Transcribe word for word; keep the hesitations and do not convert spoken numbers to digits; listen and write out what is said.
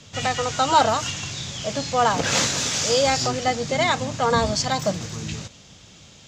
कटा कौन तुमर एठू पड़ा या कहला भितर आपको टणा घोषरा कर